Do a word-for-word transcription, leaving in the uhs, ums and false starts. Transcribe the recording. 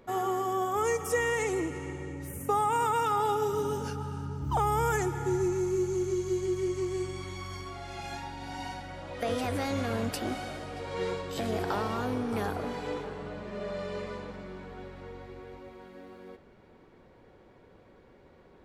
They have anointing. They all know.